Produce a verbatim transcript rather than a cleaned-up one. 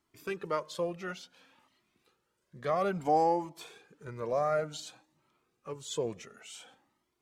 Think about soldiers. God involved in the lives of soldiers.